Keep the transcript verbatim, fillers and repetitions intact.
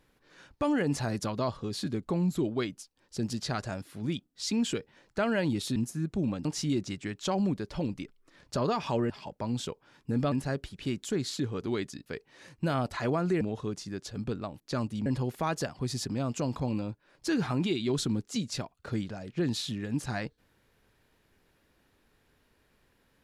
帮人才找到合适的工作位置，甚至洽谈福利、薪水，当然也是人资部门帮企业解决招募的痛点。找到好人好帮手，能帮人才匹配最适合的位置费。那台湾猎人磨合期的成本浪降低人头发展会是什么样的状况呢？这个行业有什么技巧可以来认识人才？